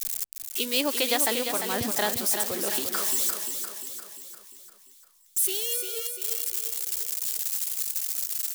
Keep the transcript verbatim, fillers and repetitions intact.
Y me dijo que ella salió por maltrato psicológico. Sí.